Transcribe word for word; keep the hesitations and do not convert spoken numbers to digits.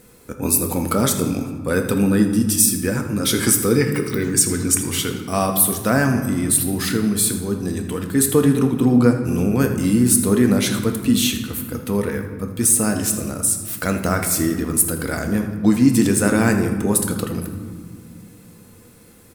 Он знаком каждому, поэтому найдите себя в наших историях, которые мы сегодня слушаем. А обсуждаем и слушаем мы сегодня не только истории друг друга, но и истории наших подписчиков, которые подписались на нас ВКонтакте или в Инстаграме, увидели заранее пост, который мы